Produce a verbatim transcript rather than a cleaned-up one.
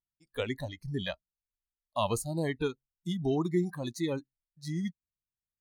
ഈ കളി കളിക്കുന്നില്ല. അവസാനായിട്ട് ഈ ബോർഡ് ഗെയിം കളിച്ചയാൾ ജീവി